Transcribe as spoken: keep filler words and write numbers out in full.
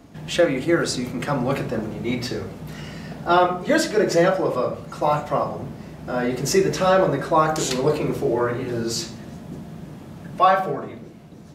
show you here so you can come look at them when you need to. Um, here's a good example of a clock problem. Uh, you can see the time on the clock that we're looking for is five forty.